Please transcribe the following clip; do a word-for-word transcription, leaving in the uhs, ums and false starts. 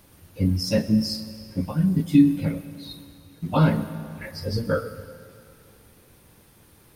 In the sentence "combine the two chemicals", "combine" acts as a verb.